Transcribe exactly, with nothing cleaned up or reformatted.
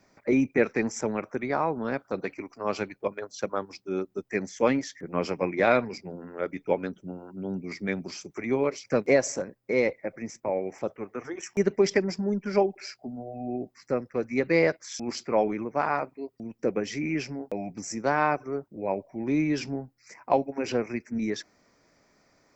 a hipertensão arterial, não é? Portanto, aquilo que nós habitualmente chamamos de, de tensões, que nós avaliamos num, habitualmente num, num dos membros superiores. Portanto, essa é a principal fator de risco. E depois temos muitos outros, como, portanto, a diabetes, o colesterol elevado, o tabagismo, a obesidade, o alcoolismo, algumas arritmias.